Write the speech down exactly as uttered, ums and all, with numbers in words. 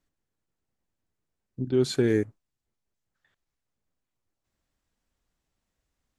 Yo sé.